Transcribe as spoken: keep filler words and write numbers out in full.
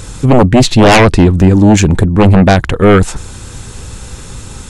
Even the bestiality of the illusion could bring him back to Earth.